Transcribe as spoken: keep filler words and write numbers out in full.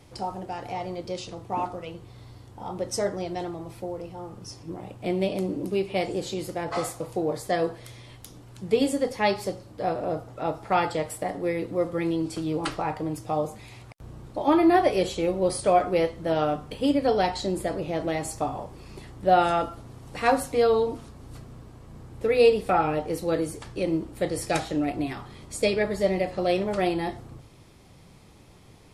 Talking about adding additional property, um, but certainly a minimum of forty homes. Right, and then we've had issues about this before. So these are the types of, of, of projects that we're, we're bringing to you on Plaquemines Pulse. Well, on another issue, we'll start with the heated elections that we had last fall. The House Bill three eighty-five is what is in for discussion right now. State Representative Helena Morena